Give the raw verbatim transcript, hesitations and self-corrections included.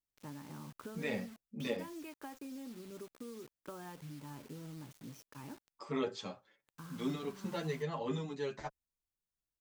잖아요. 그러면 네. 이 네. 단계까지는 눈으로 풀어야 된다 이런 말씀이실까요? 그렇죠. 눈으로 푼다는 아. 얘기는 어느 문제를 딱